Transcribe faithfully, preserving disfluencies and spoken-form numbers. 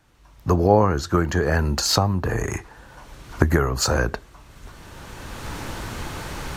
"The war is going to end someday," the girl said.